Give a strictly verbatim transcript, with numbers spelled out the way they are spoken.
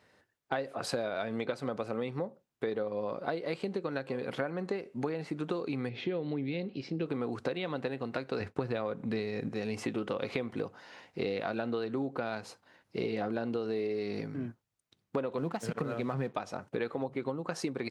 Hay, o sea, en mi caso me pasa lo mismo, pero hay, hay gente con la que realmente voy al instituto y me llevo muy bien y siento que me gustaría mantener contacto después de, ahora- de- del instituto. Ejemplo, eh, hablando de Lucas, eh, hablando de... Mm, Bueno, con Lucas es es con el que verdad. más me pasa, pero es como que con Lucas siempre